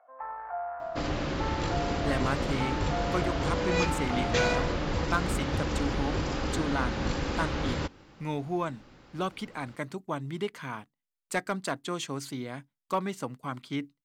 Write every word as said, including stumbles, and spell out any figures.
และมาเคก็ยกทัพไปเมืองเสลีแล้วตั้งสินกับจูฮกจูหลันตั้งอิดโง่ห้วนรอบคิดอ่านกันทุกวันมิได้ขาดจะกำจัดโจโฉเสียก็ไม่สมความคิด